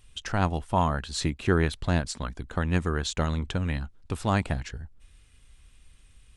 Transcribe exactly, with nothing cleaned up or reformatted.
travel far to see curious plants like the carnivorous Darlingtonia, the flycatcher.